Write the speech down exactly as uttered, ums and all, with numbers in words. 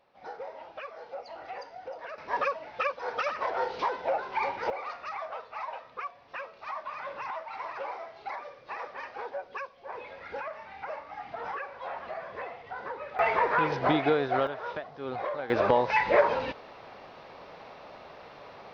His beagle is rather fat too, like his balls.